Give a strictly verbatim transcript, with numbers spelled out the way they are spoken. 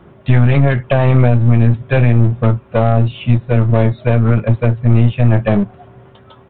During her time as minister in Baghdad, she survived several assassination attempts.